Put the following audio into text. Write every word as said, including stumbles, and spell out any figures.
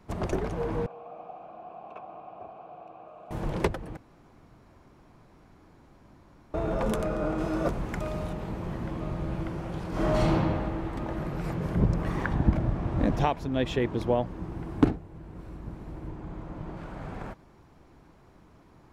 And top's in nice shape as well.